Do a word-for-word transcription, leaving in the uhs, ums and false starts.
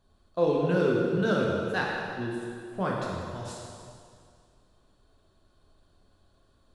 Oh, no, no, that was quite impossible.